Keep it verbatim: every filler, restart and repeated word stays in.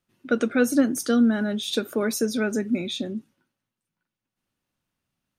But the president still managed to force his resignation.